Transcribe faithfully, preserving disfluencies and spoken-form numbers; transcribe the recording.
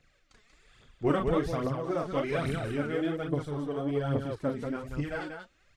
Bueno, pues hablamos de la actualidad. Ayer reunión del Consejo de Economía Fiscal y Financiera